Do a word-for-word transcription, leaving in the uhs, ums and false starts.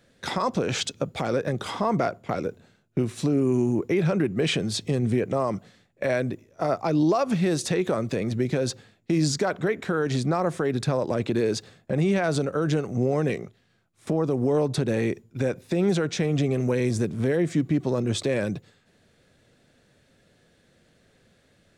accomplished a pilot and combat pilot who flew eight hundred missions in Vietnam. And uh, I love his take on things because he's got great courage. He's not afraid to tell it like it is. And he has an urgent warning for the world today that things are changing in ways that very few people understand.